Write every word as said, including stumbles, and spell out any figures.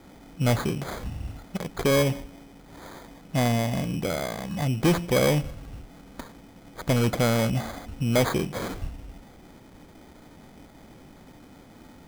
message. Okay, and um, on display it's going to return message.